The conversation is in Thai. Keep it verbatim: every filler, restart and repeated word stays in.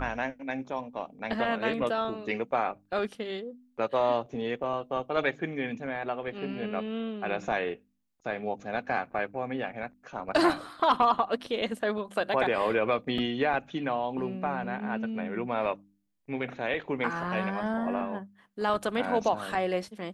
มานั่งนั่งจ้องก่อนนั่งอ่าจ้องก่อนเอ้นั่ยเรางจ้องถูกจริงหรือเปล่าโอเคแล้วก็ทีนี้ก็ก็ก็ต้องไปขึ้นเงินใช่ไหมเราก็ไปอืขึ้นเงินแบบอาจจะใส่ม ใส่หมวกใส่หน้ากากไปเพราะว่าไม่อยากให้นักข่าวมาถ่าย อ๋อโอเคใส่หมวกใส่หเพน้ากากราะเดี๋ยวเดี๋ยวแบบมีญาติพี่น้องอืลุงป้านะอาจากไหนไม่รู้มมาแบบมึงเป็นใครคุณเป็อ่นใครเนี่ยมาขาอเราเราจะไม่อ่าโทรบอกใช่ ใครเลยใช่ไหม